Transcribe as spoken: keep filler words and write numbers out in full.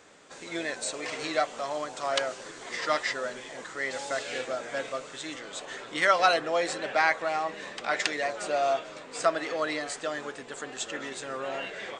units so we can heat up the whole entire structure and, and create effective uh, bed bug procedures. You hear a lot of noise in the background. Actually, that's uh, some of the audience dealing with the different distributors in a room.